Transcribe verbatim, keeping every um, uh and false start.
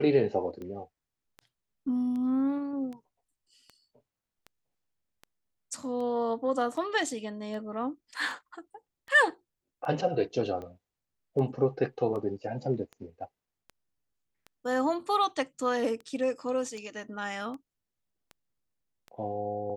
프리랜서거든요. 음, 저보다 선배시겠네요, 그럼? 한참 됐죠, 저는. 홈 프로텍터가 된 지 한참 됐습니다. 왜 홈프로텍터의 길을 걸으시게 됐나요? 어,